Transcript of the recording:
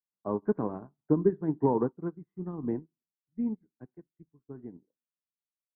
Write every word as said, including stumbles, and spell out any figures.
El català també es va incloure tradicionalment dins aquest tipus de llengua.